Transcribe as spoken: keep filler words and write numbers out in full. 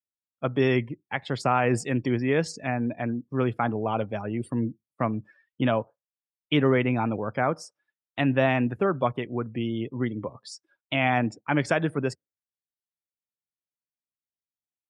a big exercise enthusiast and and really find a lot of value from from you know iterating on the workouts. And then the third bucket would be reading books. And I'm excited for this